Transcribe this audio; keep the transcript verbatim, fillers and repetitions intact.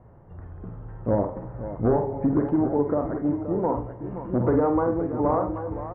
Ó, vou, fiz aqui, vou colocar aqui em cima, ó. Vou pegar mais um plástico.